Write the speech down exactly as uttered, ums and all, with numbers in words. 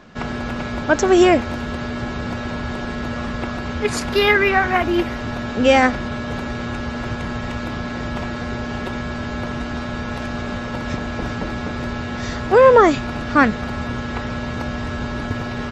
What's over here? It's scary already. Yeah. Where am I? Hon.